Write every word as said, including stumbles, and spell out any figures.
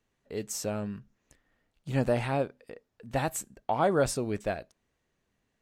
It's, um, you know, they have, that's, I wrestle with that.